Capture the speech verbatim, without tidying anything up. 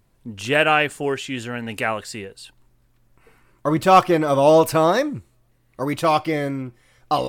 Jedi Force user in the galaxy is. Are we talking of all time? Are we talking a